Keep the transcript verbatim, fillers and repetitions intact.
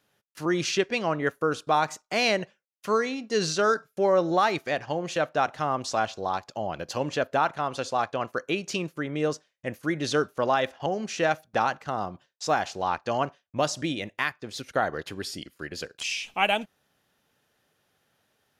free shipping on your first box, and free dessert for life at homechef.com slash locked on. That's homechef.com slash locked on for eighteen free meals and free dessert for life. Homechef.com slash locked on. Must be an active subscriber to receive free dessert. All right, I'm